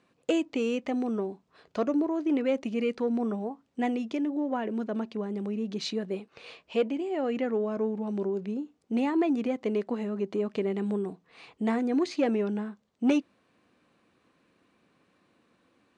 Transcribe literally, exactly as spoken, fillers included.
ĩtĩĩte mũno tondũ mũrũthi nĩ wetigĩrĩtwo mũno na ningĩ nĩguo warĩ mũthamaki wa nyamũ iria ingĩ ciothe. Hĩndĩ ĩrĩa yoire rũũa rũu rwa mũrũthi nĩ yamenyire atĩ nĩ kũheo gĩtĩo kĩnene mũno na nyamũ ciamĩona nĩ